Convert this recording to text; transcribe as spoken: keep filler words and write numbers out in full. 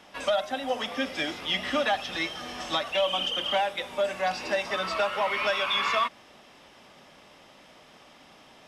But I'll tell you what we could do. You could actually, like, go amongst the crowd, get photographs taken and stuff while we play your new song.